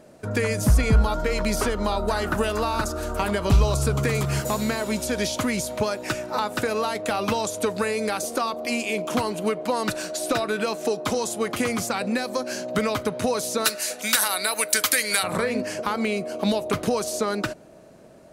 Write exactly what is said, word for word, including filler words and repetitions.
Then seeing my babies and my wife realize I never lost a thing. I'm married to the streets, but I feel like I lost the ring. I stopped eating crumbs with bums, started a full course with kings. I never been off the porch, son. Nah, not with the thing, not ring. I mean, I'm off the porch, son.